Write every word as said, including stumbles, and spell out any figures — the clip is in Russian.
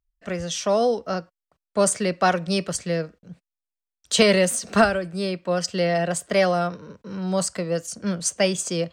произошел э, после пару дней после через пару дней после расстрела московец ну, Стейси